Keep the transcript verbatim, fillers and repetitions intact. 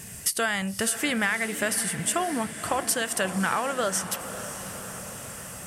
Historien, da Sofie mærker de første symptomer, kort tid efter, at hun har afleveret sit